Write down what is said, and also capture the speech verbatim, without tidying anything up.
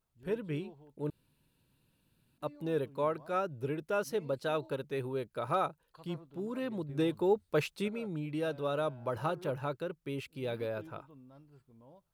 फिर भी उन अपने रिकॉर्ड का दृढ़ता से बचाव करते हुए कहा कि पूरे मुद्दे को पश्चिमी मीडिया द्वारा बढ़ा चढ़ाकर पेश किया गया था।